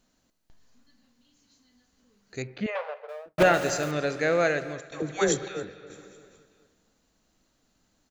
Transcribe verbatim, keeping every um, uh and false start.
Какие она провода? Ты со мной разговаривать, может, ты ума, что ли?